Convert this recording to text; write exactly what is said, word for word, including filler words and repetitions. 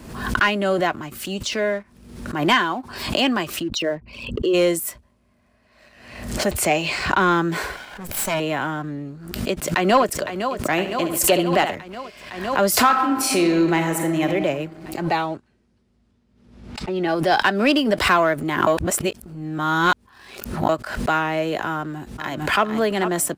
I know that my future, my now and my future is, let's say, um, let's say, um, it's, I know it's good, I know it's right, I know and it's, it's getting better. I know it's, I know. I was talking to my husband the other day about, you know, the, I'm reading The Power of Now, book by, um, I'm probably going to mess up